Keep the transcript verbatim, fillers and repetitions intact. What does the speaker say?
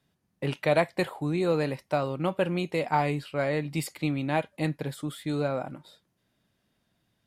El carácter judío del Estado no permite a Israel discriminar entre sus ciudadanos.